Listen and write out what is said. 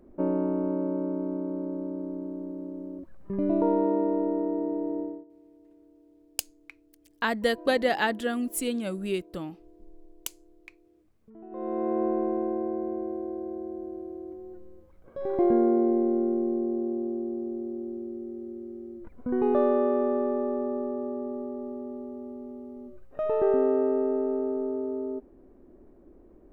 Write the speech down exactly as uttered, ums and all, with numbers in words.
Ade kpe ɖe adre ŋutie nye wuietɔ̃.